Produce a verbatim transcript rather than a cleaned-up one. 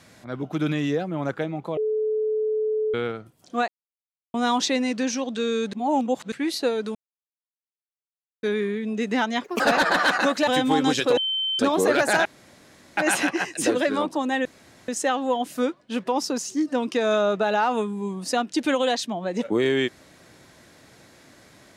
On a beaucoup donné hier, mais on a quand même encore... Euh... Ouais, on a enchaîné deux jours de, de mois, on bourre plus, euh, donc euh, une des dernières fois. Ouais. Donc là, vraiment, notre... Non, c'est pas ça. C'est vraiment qu'on a le, le cerveau en feu, je pense aussi. Donc euh, bah là, c'est un petit peu le relâchement, on va dire. Oui, oui.